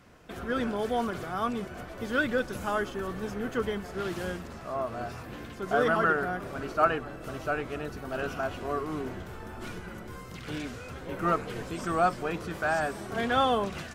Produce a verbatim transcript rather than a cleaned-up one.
He's really mobile on the ground. He, he's really good with his power shield. His neutral game is really good. Oh man. So it's really I remember hard to crack. when he started when he started getting into competitive Smash four. Ooh, he he grew up he grew up way too fast. I know.